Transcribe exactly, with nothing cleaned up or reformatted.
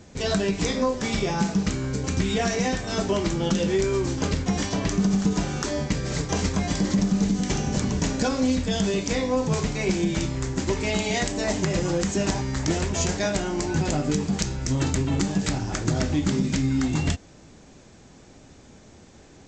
Quem quem ouvia, via é na bunda de viu. Quem quem quem ouve, porque é terra essa, não chacaram para ver, não tu não fala de